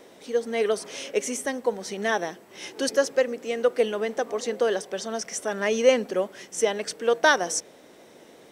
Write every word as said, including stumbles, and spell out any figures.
giros negros existan como si nada, tú estás permitiendo que el noventa por ciento de las personas que están ahí dentro sean explotadas.